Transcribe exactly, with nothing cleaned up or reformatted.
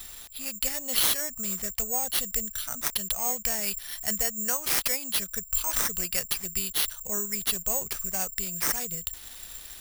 He again assured me that the watch had been constant all day, and that no stranger could possibly get to the beach or reach a boat without being sighted.